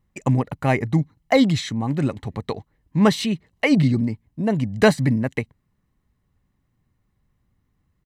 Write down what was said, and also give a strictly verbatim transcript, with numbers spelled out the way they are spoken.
ꯑꯃꯣꯠ-ꯑꯀꯥꯏ ꯑꯗꯨ ꯑꯩꯒꯤ ꯁꯨꯃꯥꯡꯗ ꯂꯪꯊꯣꯛꯄ ꯇꯣꯛꯑꯣ꯫ ꯃꯁꯤ ꯑꯩꯒꯤ ꯌꯨꯝꯅꯤ, ꯅꯪꯒꯤ ꯗꯁꯠꯕꯤꯟ ꯅꯠꯇꯦ!